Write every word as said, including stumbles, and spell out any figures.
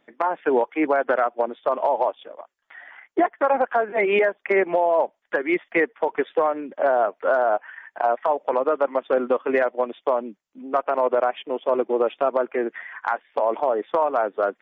بحث واقعی باید در افغانستان آغاز شود. یک طرف قضیه ای است که ما طبیعی است که پاکستان فوق‌العاده در مسائل داخلی افغانستان نه تنها در هشت نه سال گذشته بلکه از سالهای سال از از